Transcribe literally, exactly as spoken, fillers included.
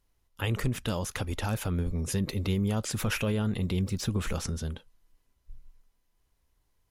Einkünfte aus Kapitalvermögen sind in dem Jahr zu versteuern, in dem sie zugeflossen sind.